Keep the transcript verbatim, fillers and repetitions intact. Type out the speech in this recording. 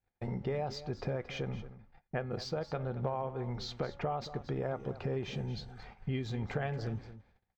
and gas detection, and the second involving spectroscopy applications using transit